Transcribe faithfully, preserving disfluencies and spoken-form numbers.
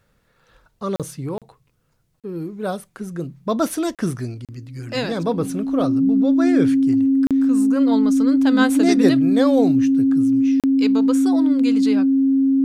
Anası yok. Biraz kızgın. Babasına kızgın gibi görünüyor. Evet. Yani babasının kuralları. Bu babaya öfkeli. Kızgın olmasının temel sebebi nedir? Ne olmuş da kızmış? E babası onun geleceği hakkında.